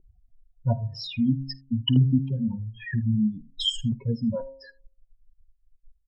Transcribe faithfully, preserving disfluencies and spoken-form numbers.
Par la suite, deux des canons furent mis sous casemate.